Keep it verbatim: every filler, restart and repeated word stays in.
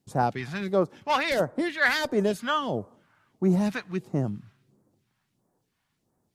happiness. And he goes, well, here, here's your happiness. No, we have it with him.